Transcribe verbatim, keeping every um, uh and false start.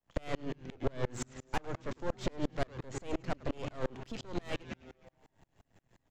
then was, I worked for Fortune, but the same company owned People magazine.